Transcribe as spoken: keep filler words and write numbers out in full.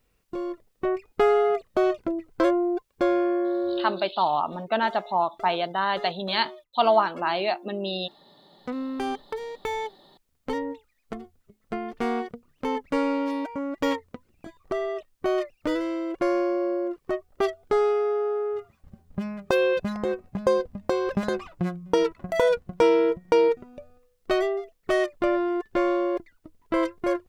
ทำไปต่อมันก็น่าจะพอไปกันได้แต่ทีเนี้ยพอระหว่างไลฟ์อ่ะมันมี